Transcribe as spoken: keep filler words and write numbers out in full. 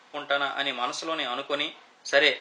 ఉంటానా అని మనసులోనే అనుకొని, సరే